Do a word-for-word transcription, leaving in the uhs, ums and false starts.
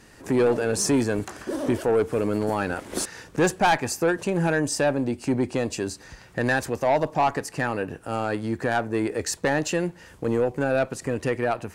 field in a season before we put them in the lineup. This pack is one thousand three hundred seventy cubic inches, and that's with all the pockets counted. Uh, you can have the expansion. When you open that up, it's going to take it out to